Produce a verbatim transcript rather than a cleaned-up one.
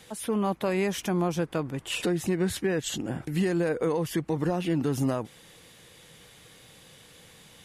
No to jeszcze może to być. To jest niebezpieczne. Wiele osób obrażeń doznało.